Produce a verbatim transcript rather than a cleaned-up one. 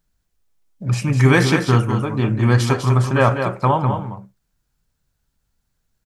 E şimdi güveç yapıyoruz burada diyelim. Güveç raporunda şöyle yaptık, tamam mı?